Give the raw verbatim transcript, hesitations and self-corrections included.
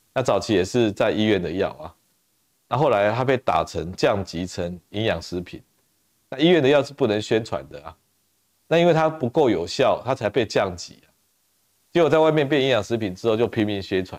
那早期也是在医院的药啊，那后来它被打成降级成营养食品，那医院的药是不能宣传的啊，那因为它不够有效，它才被降级啊。结果在外面变营养食品之后，就拼命宣传，